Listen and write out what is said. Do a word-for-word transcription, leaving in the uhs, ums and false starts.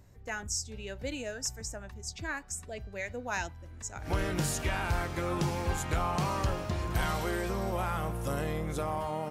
down studio videos for some of his tracks, like Where the Wild Things Are. When the sky goes dark, out where the wild things are.